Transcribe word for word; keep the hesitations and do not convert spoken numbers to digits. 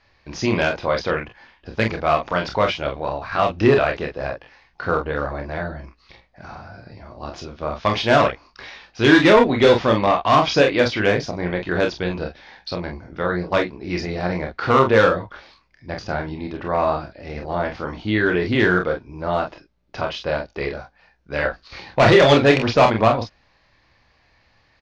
and seen that until I started to think about Brent's question of, well, how did I get that curved arrow in there? And uh, you know, lots of uh, functionality. So there you go. We go from uh, offset yesterday, something to make your head spin, to something very light and easy, adding a curved arrow. Next time you need to draw a line from here to here, but not touch that data there. Well, hey, I want to thank you for stopping by.